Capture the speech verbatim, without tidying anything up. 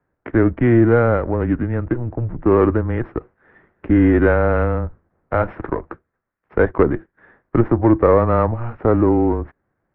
creo que era, bueno, yo tenía antes un computador de mesa que era ASRock, ¿sabes cuál es? Pero soportaba nada más hasta los